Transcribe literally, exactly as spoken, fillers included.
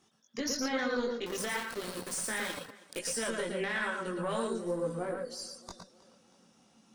This may look exactly the same, except that now the roles were reversed.